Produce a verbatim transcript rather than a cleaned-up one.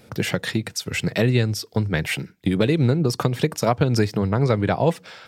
Krieg zwischen Aliens und Menschen. Die Überlebenden des Konflikts rappeln sich nun langsam wieder auf